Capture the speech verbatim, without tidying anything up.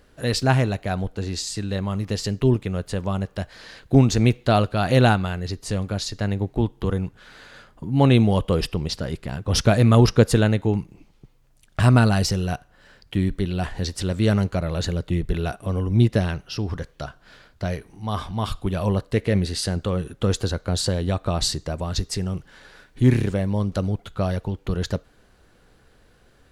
edes lähelläkään, mutta siis silleen mä oon itse sen tulkinut, että se vaan, että kun se mitta alkaa elämään, niin sit se on myös sitä niin kuin kulttuurin monimuotoistumista ikään, koska en mä usko, että sillä niin kuin hämäläisellä tyypillä ja sitten sillä vianankarjalaisella tyypillä on ollut mitään suhdetta tai mahkuja olla tekemisissään toistensa kanssa ja jakaa sitä, vaan sitten siinä on hirveän monta mutkaa ja kulttuurista